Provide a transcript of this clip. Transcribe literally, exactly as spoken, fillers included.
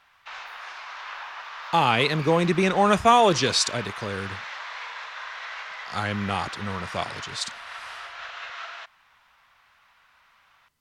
I am going to be an ornithologist, I declared. I am not an ornithologist.